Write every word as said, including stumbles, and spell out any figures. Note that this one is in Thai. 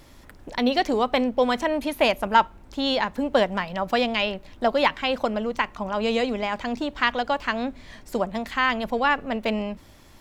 อันนี้ก็ถือว่าเป็นโปรโมชั่นพิเศษสำหรับที่เพิ่งเปิดใหม่เนาะเพราะยังไงเราก็อยากให้คนมารู้จักของเราเยอะๆอยู่แล้วทั้งที่พักแล้วก็ทั้งสวนข้างๆเนี่ยเพราะว่ามันเป็น